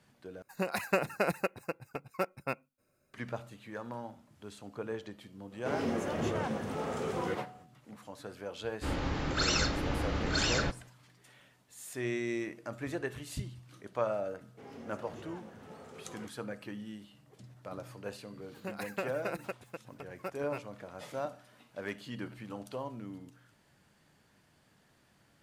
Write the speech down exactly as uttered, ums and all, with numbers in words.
de la... plus particulièrement de son collège d'études mondiales, où Françoise Vergès est responsable. C'est un plaisir d'être ici, et pas n'importe où, puisque nous sommes accueillis par la Fondation Gulbenkian, son directeur, Jean Carassa, avec qui, depuis longtemps, nous...